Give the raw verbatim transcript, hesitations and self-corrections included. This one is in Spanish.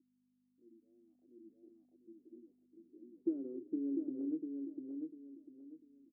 Claro, sí, al final es, al final es, al final es.